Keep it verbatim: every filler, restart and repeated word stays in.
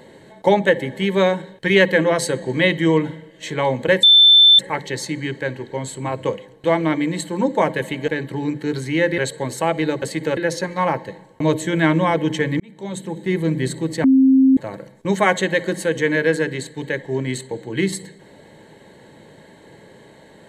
competitivă, prietenoasă cu mediul și la un preț accesibil pentru consumatori. Doamna ministru nu poate fi pentru întârzieri responsabilă găsitările semnalate. Moțiunea nu aduce nimic constructiv în discuția parlamentară. Nu face decât să genereze dispute cu un is populist,